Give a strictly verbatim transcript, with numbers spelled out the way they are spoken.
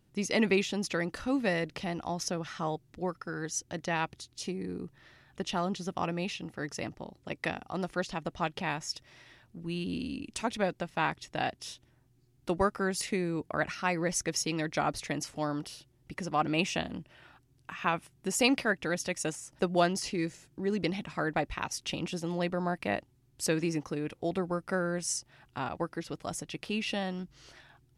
These innovations during COVID can also help workers adapt to the challenges of automation, for example. Like uh, on the first half of the podcast, we talked about the fact that the workers who are at high risk of seeing their jobs transformed because of automation have the same characteristics as the ones who've really been hit hard by past changes in the labor market. So these include older workers, uh, workers with less education.